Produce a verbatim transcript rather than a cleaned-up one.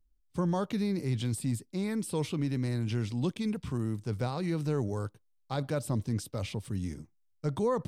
For marketing agencies and social media managers looking to prove the value of their work, I've got something special for you. Agora